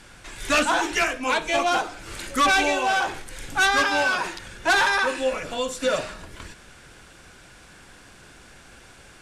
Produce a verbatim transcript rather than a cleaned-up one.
That's what you get, motherfucker. I give up. Good I boy. Give up. Good boy. Ah. Good boy. Hold still.